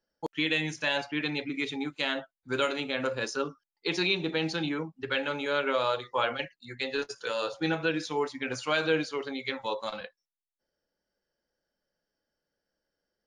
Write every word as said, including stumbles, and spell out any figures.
create any instance, create any application you can without any kind of hassle. It's again depends on you, depend on your uh, requirement. You can just uh, spin up the resource, you can destroy the resource, and you can work on it.